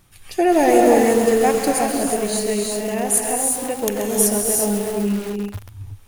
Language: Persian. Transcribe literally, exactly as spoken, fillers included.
چرا برای گلدن که وقت و زحمت بیشتری بوده است همان پول گلدن ساده را می‌گیری؟